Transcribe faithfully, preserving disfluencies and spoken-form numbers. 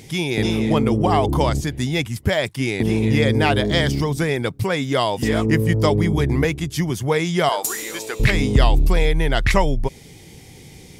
in. Won the wild card, sent the Yankees pack in. Yeah, now the Astros are in the playoffs. If you thought we wouldn't make it, you was way off. It's the payoff, playing in October.